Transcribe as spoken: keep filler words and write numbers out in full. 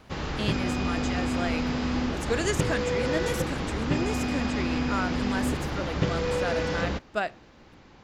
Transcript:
in as much as, like, let's go to this country, and then this country, and then this country, um, unless it's for, like, months at a time. But